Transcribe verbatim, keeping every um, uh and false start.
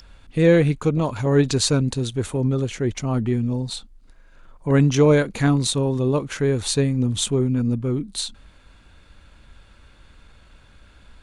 Here he could not hurry dissenters before military tribunals, or enjoy at council the luxury of seeing them swoon in the boots.